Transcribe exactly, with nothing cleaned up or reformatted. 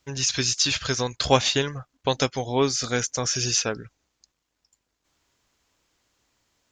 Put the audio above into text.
Le dispositif présente trois films, Pantapon Rose reste insaisissable.